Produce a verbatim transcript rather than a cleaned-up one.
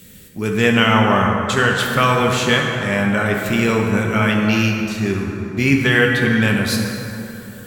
within our church fellowship, and I feel that I need to be there to minister.